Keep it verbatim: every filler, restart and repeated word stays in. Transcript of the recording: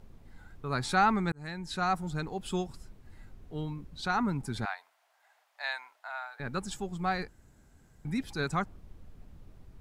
Dat hij samen met hen 's avonds hen opzocht om samen te zijn. En uh, ja, dat is volgens mij het diepste, het hart